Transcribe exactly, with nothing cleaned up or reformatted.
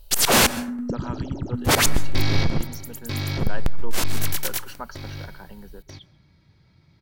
Saccharin wird in Medizin, Lebensmitteln, Leitprodukten als Geschmacksverstärker eingesetzt.